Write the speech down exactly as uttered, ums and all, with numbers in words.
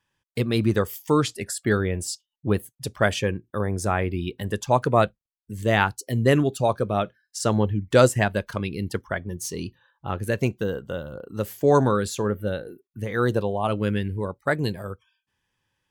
it may be their first experience with depression or anxiety, and to talk about that. And then we'll talk about someone who does have that coming into pregnancy. Because uh, I think the the the former is sort of the the area that a lot of women who are pregnant are